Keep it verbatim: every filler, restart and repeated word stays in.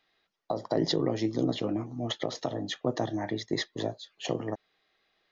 El tall geològic de la zona mostra els terrenys quaternaris disposats sobre la riba.